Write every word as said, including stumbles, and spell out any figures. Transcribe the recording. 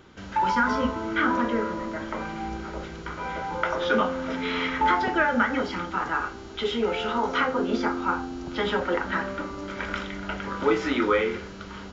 我相信他很快就会回来的。是吗？他这个人蛮有想法的，只是有时候太过理想化，真受不了他。我一直以为